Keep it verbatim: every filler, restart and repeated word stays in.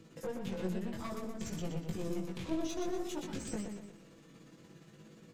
öncülünün alınması gerektiğini, konuşmanın çok kısa